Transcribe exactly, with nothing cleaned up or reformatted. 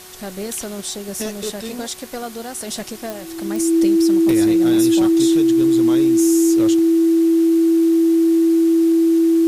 Cabeça não chega a ser é, uma enxaqueca, eu, tenho... eu acho que é pela duração. A enxaqueca fica mais tempo, você não consegue. É, a, a enxaqueca, digamos, é mais. Eu acho